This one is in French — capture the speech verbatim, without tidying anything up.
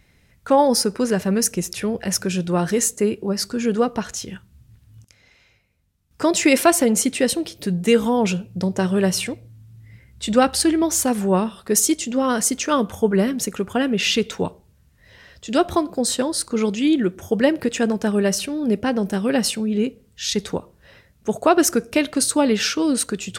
Quand on se pose la fameuse question « est-ce que je dois rester ou est-ce que je dois partir ?» Quand tu es face à une situation qui te dérange dans ta relation, tu dois absolument savoir que si tu, dois, si tu as un problème, c'est que le problème est chez toi. Tu dois prendre conscience qu'aujourd'hui, le problème que tu as dans ta relation n'est pas dans ta relation, il est chez toi. Pourquoi ? Parce que quelles que soient les choses que tu